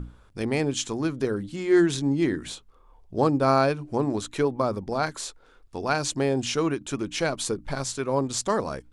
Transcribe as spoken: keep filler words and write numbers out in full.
They managed to live there years and years. One died, one was killed by the blacks. The last man showed it to the chaps that passed it on to Starlight.